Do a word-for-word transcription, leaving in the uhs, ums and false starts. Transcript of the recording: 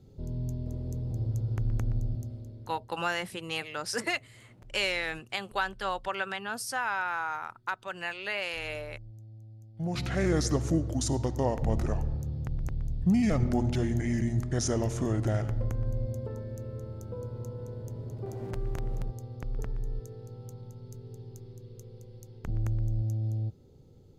co- ¿cómo definirlos? Eh, en cuanto por lo menos a, a ponerle... Most helyezd a fókuszod a talpadra. Milyen pontjain érintkezel a földdel?